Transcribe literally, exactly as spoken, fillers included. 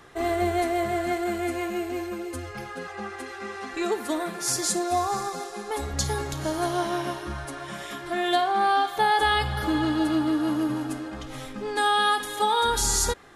Your voice is warm and tender, a love that I could not forsake.